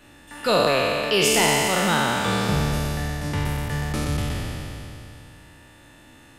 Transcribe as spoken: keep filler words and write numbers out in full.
COPE está informado.